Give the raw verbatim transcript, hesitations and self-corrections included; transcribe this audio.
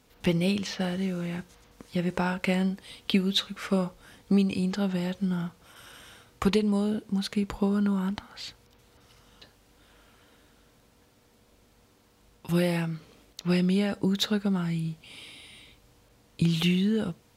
banalt, så er det jo, jeg, jeg vil bare gerne give udtryk for min indre verden, og på den måde måske prøve at nå andres. Hvor jeg, hvor jeg mere udtrykker mig i, i lyde og